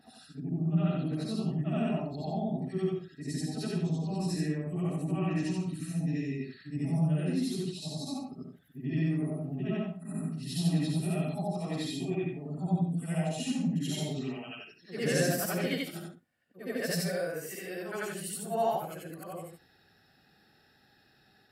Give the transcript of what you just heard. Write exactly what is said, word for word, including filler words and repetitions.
On a de personnes qui on se rend compte que, et c'est pour ça que de temps en temps, on peut voir des gens qui font des, des grandes maladies, ceux qui sont simples, et on bien, qui sont des ont fait un grand travail sur eux et pour une grande compréhension du sens de leur maladie. Et puis ça se très vite. Oui, parce que moi je dis souvent, je